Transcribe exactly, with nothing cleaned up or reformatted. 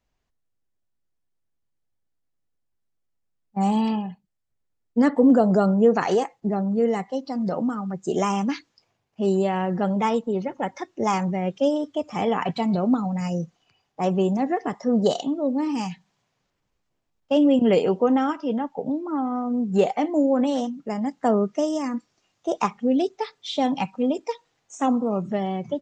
À, nó cũng gần gần như vậy á, gần như là cái tranh đổ màu mà chị làm á. Thì, ờ, gần đây thì rất là thích làm về cái cái thể loại tranh đổ màu này, tại vì nó rất là thư giãn luôn á hà. Cái nguyên liệu của nó thì nó cũng, ơ, dễ mua nữa em, là nó từ cái, a, cái acrylic á, sơn acrylic á, xong rồi về cái